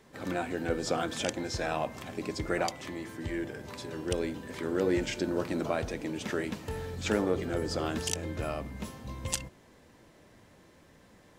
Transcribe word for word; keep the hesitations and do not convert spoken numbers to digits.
Coming out here to Novozymes, checking this out, I think it's a great opportunity for you to, to really, if you're really interested in working in the biotech industry, certainly look at Novozymes and um,